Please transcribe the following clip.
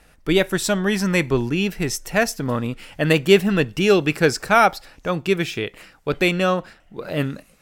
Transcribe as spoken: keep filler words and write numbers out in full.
But yet for some reason they believe his testimony and they give him a deal because cops don't give a shit. What they know, and